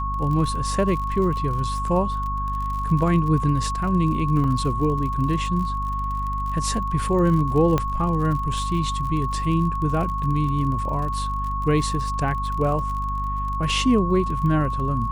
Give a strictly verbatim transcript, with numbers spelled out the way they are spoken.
almost ascetic purity of his thought, combined with an astounding ignorance of worldly conditions, had set before him a goal of power and prestige to be attained without the medium of arts, graces, tact, wealth, by sheer weight of merit alone.